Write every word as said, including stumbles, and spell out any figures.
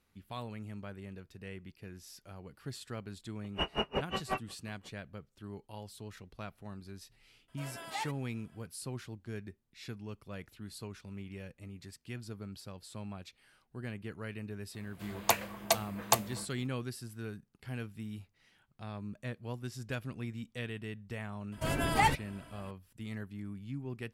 be following him by the end of today, because uh, what Chris Strub is doing, not just through Snapchat, but through all social platforms, is he's showing what social good should look like through social media, and he just gives of himself so much. We're going to get right into this interview. Um, and just so you know, this is the kind of the, um, ed- well, this is definitely the edited down version of the interview. You will get